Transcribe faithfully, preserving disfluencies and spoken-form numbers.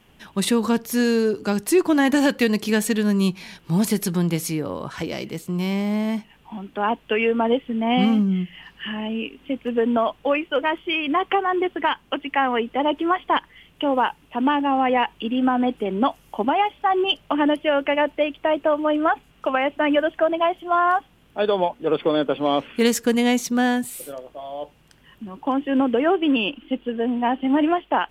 お正月がついこの間だったような気がするのに、もう節分ですよ。早いですね。本当あっという間ですね、うん、はい、節分のお忙しい中なんですが、お時間をいただきました。今日は玉川屋入豆店の小林さんにお話を伺っていきたいと思います。小林さん、よろしくお願いします。はい、どうもよろしくお願いいたします。よろしくお願いします。こちらこそ。今週の土曜日に節分が迫りました。